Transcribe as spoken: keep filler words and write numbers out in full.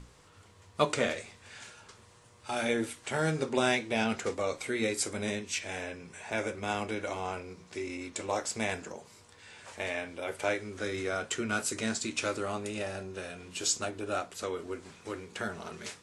Okay, I've turned the blank down to about three eighths of an inch and have it mounted on the deluxe mandrel. And I've tightened the uh, two nuts against each other on the end and just snugged it up so it wouldn't, wouldn't turn on me.